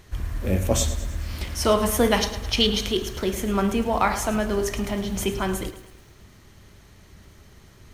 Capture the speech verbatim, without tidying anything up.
uh, first. So obviously this change takes place on Monday. What are some of those contingency plans that